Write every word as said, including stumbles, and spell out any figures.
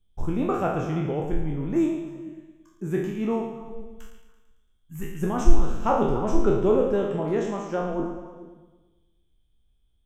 אוכלים אחד את השני באופן מילולי, זה כאילו, זה, זה משהו רחב יותר, משהו גדול יותר, כמו יש משהו שהיה מאוד